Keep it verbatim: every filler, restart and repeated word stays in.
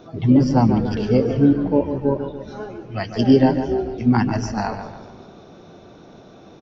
ntimuzamugirire nk'uko bo bagirira imana zabo.